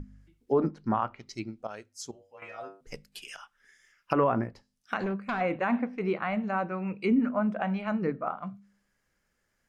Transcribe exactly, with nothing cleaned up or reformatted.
und Marketing bei Zoroyal Petcare. Hallo Annette. Hallo Kai, danke für die Einladung in und an die Handelbar.